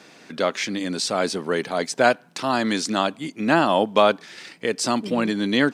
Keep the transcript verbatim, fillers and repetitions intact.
reduction in the size of rate hikes. That time is not now, but at some point in the near